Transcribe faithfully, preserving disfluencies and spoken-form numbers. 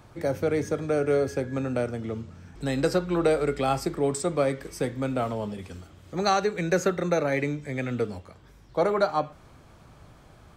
കാഫെ റേസറിൻ്റെ ഒരു സെഗ്മെൻറ്റ് ഉണ്ടായിരുന്നെങ്കിലും ഇന്ന് ഇൻ്റർസെപ്റ്ററിലൂടെ ഒരു ക്ലാസിക് റോഡ്സ്റ്റർ ബൈക്ക് സെഗ്മെൻറ്റാണ് വന്നിരിക്കുന്നത്. നമുക്ക് ആദ്യം ഇൻ്റർസെപ്റ്ററിൻ്റെ റൈഡിങ് എങ്ങനെയുണ്ടെന്ന് നോക്കാം. കുറേ കൂടെ അപ്പ്